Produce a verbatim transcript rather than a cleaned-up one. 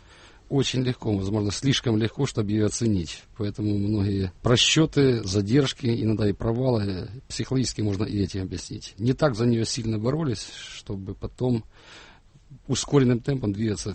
очень легко, возможно, слишком легко, чтобы ее оценить. Поэтому многие просчеты, задержки, иногда и провалы, психологически можно и этим объяснить. Не так за нее сильно боролись, чтобы потом ускоренным темпом двигаться